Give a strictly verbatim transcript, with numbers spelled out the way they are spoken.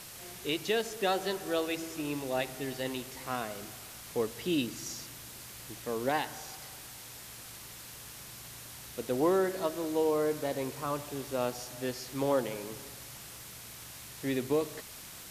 It just doesn't really seem like there's any time for peace and for rest. But the word of the Lord that encounters us this morning through the book